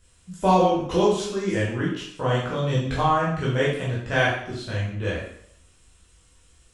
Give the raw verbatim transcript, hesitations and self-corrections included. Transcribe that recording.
followed closely and reached Franklin in time to make an attack the same day.